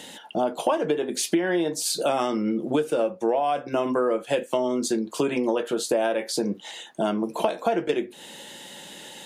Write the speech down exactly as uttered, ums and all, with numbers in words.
uh, quite a bit of experience um, with a broad number of headphones, including electrostatics, and um, quite quite a bit of